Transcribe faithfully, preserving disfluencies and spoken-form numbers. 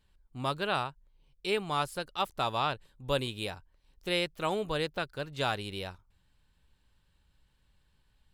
मगरा, एह् मासक हफ्तावार बनी गेआ ते त्र'ऊं ब'रें तक्कर जारी रेहा।